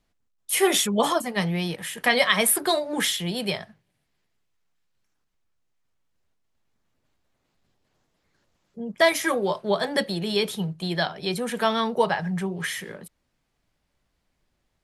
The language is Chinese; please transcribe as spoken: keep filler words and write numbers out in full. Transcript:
确实，我好像感觉也是，感觉 S 更务实一点。嗯，但是我我 N 的比例也挺低的，也就是刚刚过百分之五十。